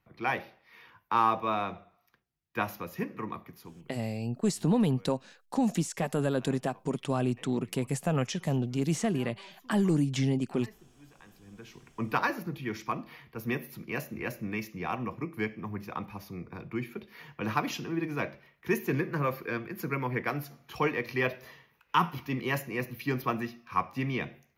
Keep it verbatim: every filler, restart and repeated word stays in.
gleich. Aber das, was hintenrum abgezogen wird. È in questo momento confiscata dalle autorità portuali turche che stanno cercando di risalire all'origine di quel. Und da ist es natürlich auch spannend, dass man jetzt zum ersten ersten nächsten Jahren noch rückwirkend nochmal diese Anpassung äh, durchführt. Weil da habe ich schon immer wieder gesagt, Christian Lindner hat auf ähm, Instagram auch ja ganz toll erklärt, ab dem ersten ersten vierundzwanzig habt ihr mehr.